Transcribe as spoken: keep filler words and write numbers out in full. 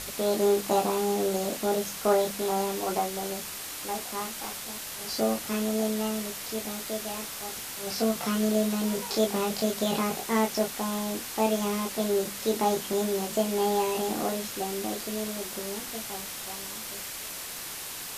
piring terang ini Morisco itu yang modal ini baiklah so finally मैं निक्की भाई के घर so finally मैं निक्की भाई के घर आ चुका हूँ पर यहाँ पे निक्की भाई कहीं नजर नहीं आ रहे और इस लैंडर के लिए मुझे दुनिया के साथ